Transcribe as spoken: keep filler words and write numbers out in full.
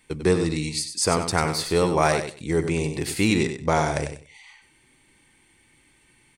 abilities sometimes feel like you're being defeated by